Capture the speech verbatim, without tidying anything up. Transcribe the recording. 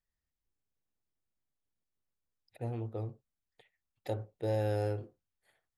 فاهمك اه. طب آه،